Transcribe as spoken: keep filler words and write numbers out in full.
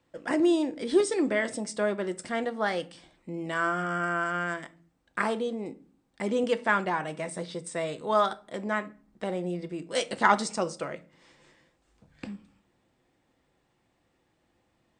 I mean, here's an embarrassing story, but it's kind of like, nah, I didn't, I didn't get found out, I guess I should say. Well, not that I needed to be, wait, okay, I'll just tell the story.